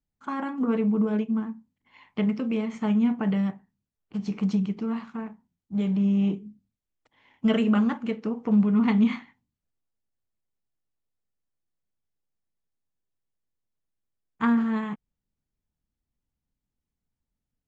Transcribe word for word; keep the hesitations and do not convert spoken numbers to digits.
Sekarang dua ribu dua lima dan itu biasanya pada keji-keji gitulah, Kak. Jadi ngeri banget gitu pembunuhannya. Ah,